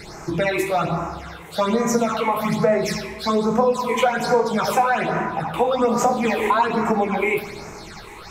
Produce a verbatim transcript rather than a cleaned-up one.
based on. So an instant came off his base. So as opposed to you trying to go to your side and pulling on top of it, I become underneath.